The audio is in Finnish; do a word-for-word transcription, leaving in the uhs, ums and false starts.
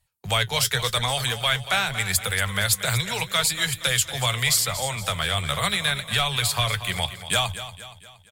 Vai koskeeko tämä ohje vain pääministeriämme? Ja sitten hän julkaisi yhteiskuvan, missä on tämä Janne Raninen, Jallis Harkimo ja